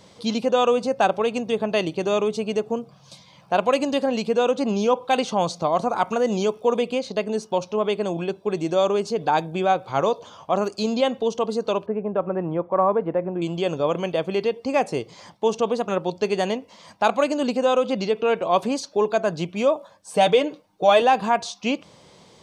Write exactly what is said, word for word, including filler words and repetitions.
কি লিখে দেওয়া রয়েছে, তারপরে কিন্তু এখানটায় লিখে দেওয়া রয়েছে কি দেখুন, তারপরে কিন্তু এখানে লিখে দেওয়া রয়েছে নিয়োগকারী সংস্থা, অর্থাৎ আপনাদের নিয়োগ করবে কে সেটা কিন্তু স্পষ্টভাবে এখানে উল্লেখ করে দিয়ে দেওয়া রয়েছে ডাক বিভাগ ভারত, অর্থাৎ ইন্ডিয়ান পোস্ট অফিসের তরফ থেকে কিন্তু আপনাদের নিয়োগ করা হবে, যেটা কিন্তু ইন্ডিয়ান গভর্নমেন্ট অ্যাফিলিয়েটেড, ঠিক আছে, পোস্ট অফিস আপনারা প্রত্যেকে জানেন। তারপরে কিন্তু লিখে দেওয়া রয়েছে directorate office Kolkata GPU seven Koilaghat street